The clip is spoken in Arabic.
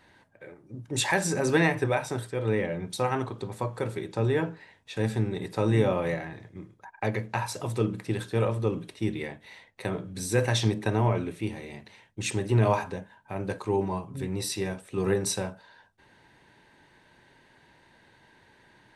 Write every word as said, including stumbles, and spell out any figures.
مش حاسس اسبانيا هتبقى احسن اختيار ليا يعني. بصراحه انا كنت بفكر في ايطاليا. شايف ان ايطاليا يعني حاجه احسن، افضل بكتير، اختيار افضل بكتير يعني. كم- بالذات عشان التنوع اللي فيها يعني. مش مدينه واحده، عندك روما، فينيسيا، فلورنسا.